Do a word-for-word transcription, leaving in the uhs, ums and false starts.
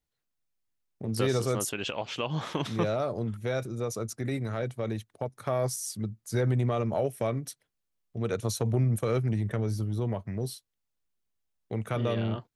Und sehe Das das ist als, natürlich auch schlau. ja, und werte das als Gelegenheit, weil ich Podcasts mit sehr minimalem Aufwand und mit etwas verbunden veröffentlichen kann, was ich sowieso machen muss. Und kann dann Ja.